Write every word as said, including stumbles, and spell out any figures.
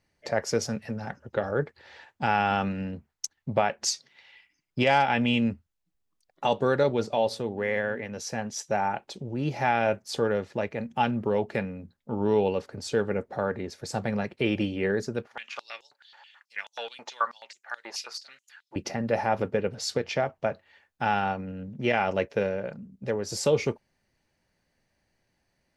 Texas in, in that regard. Um, but yeah, I mean, Alberta was also rare in the sense that we had sort of like an unbroken rule of conservative parties for something like eighty years at the provincial level. You know, owing to our multi-party system, we tend to have a bit of a switch up, but um, yeah, like the there was a social